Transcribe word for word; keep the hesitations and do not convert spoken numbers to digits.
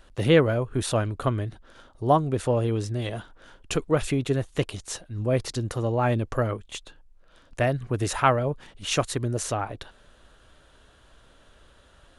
The hero, who saw him coming, long before he was near, took refuge in a thicket and waited until the lion approached. Then, with his arrow, he shot him in the side.